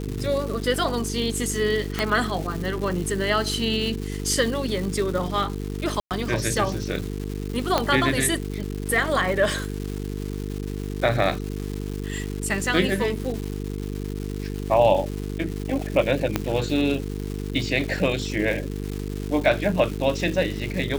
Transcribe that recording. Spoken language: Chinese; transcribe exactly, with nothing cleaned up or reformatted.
就我觉得这种东西其实还蛮好玩的，如果你真的要去深入研究的话，又好玩又好笑。是是是是你不懂它到底是怎样来的，哈哈，想象力丰富。哦，就有可能很多是以前科学，我感觉很多现在已经可以用